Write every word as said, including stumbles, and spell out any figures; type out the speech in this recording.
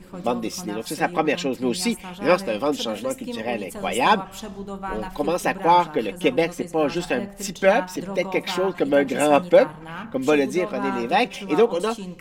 bande dessinée. Donc ça, c'est la première chose. Mais aussi, c'est un vent de changement culturel incroyable. On commence à croire que le Québec, c'est pas juste un petit peuple, c'est peut-être quelque chose comme un grand peuple, comme va le dire René Lévesque. Et donc, on a